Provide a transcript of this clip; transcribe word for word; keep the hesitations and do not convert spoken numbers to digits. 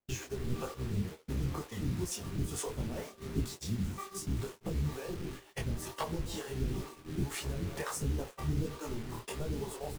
Je fais une patrouille de mon côté, aussi que ce soit pas vrai, et qui dit, s'il ne donne pas de nouvelles, et ben c'est pas moi qui ai réveillé. Et au final, personne n'a fait une note de l'autre. Et malheureusement,